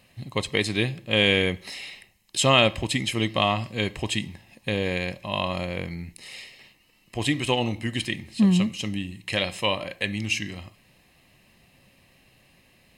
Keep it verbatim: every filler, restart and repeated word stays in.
går tilbage til det, øh, så er protein selvfølgelig ikke bare øh, protein. Øh, og øh, protein består af nogle byggesten, som, mm-hmm. som, som vi kalder for aminosyrer.